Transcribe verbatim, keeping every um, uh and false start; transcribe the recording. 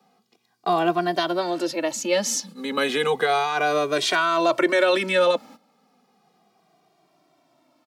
Hola, bona tarda, moltes gràcies. M'imagino que ara de deixar la primera línia de la